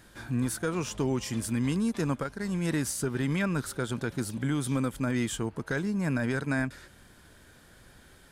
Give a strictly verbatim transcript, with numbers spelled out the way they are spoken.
Не скажу, что очень знаменитый, но, по крайней мере, из современных, скажем так, из блюзменов новейшего поколения, наверное,